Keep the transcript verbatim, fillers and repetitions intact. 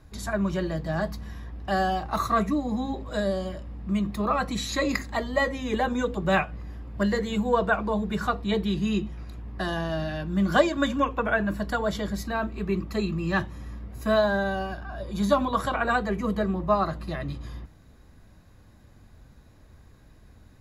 تسع مجلدات أخرجوه من تراث الشيخ الذي لم يطبع، والذي هو بعضه بخط يده من غير مجموع طبعا فتاوى شيخ الإسلام ابن تيمية. فجزاهم الله خير على هذا الجهد المبارك يعني.